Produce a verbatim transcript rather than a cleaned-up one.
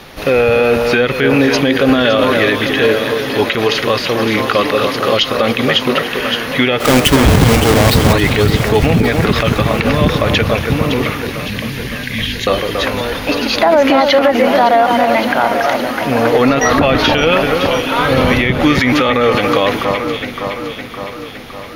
Ձեռբերումներից մեկը նա է երևի թե հոգևոր սպասավորի կատարած աշխատանքի մեջ, որ յուրաքանչյուր անցնում է եկեղեցու կողմում, մի հատ գլխարկահանում է խաչակապում է, որ իր ծառայությունը։ Իսկ ճիշտ է, որ հաջողված զինծառայողներն են կառուցել։ Օրինակ խաչը երկու զինծառայող են կառուցել։